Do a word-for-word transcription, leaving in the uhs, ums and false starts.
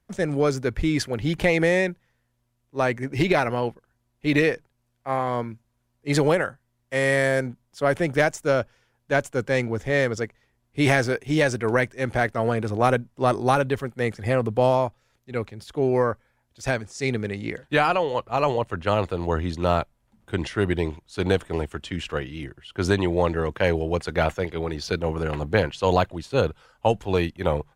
Jonathan was the piece when he came in, like he got him over. He did. Um, he's a winner. And so I think that's the that's the thing with him. It's like he has a he has a direct impact on Wayne. Does a lot of lot, lot of different things, can handle the ball, you know, can score. Just haven't seen him in a year. Yeah, I don't want I don't want for Jonathan where he's not contributing significantly for two straight years, because then you wonder, okay, well, what's a guy thinking when he's sitting over there on the bench? So like we said, hopefully, you know,